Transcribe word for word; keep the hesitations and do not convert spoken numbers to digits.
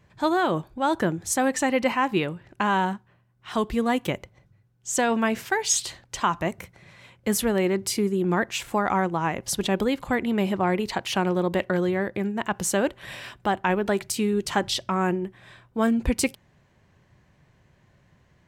Hello, welcome. So excited to have you. Uh, hope you like it. So my first topic is related to the March for Our Lives, which I believe Courtney may have already touched on a little bit earlier in the episode, but I would like to touch on one particular